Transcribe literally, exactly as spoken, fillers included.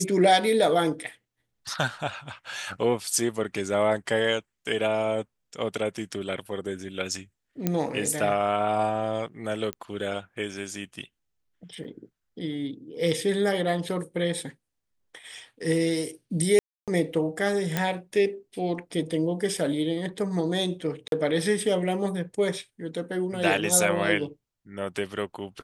titular y la banca. Uf, sí, porque esa banca era otra titular, por decirlo así. No, era, Estaba una locura ese City. sí. Y esa es la gran sorpresa. Eh, Diego, me toca dejarte porque tengo que salir en estos momentos. ¿Te parece si hablamos después? Yo te pego una Dale, llamada o Samuel, algo. no te preocupes.